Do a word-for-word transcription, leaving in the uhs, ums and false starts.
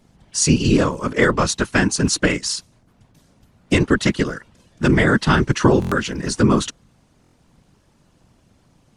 C E O of Airbus Defence and Space. In particular, the Maritime Patrol version is the most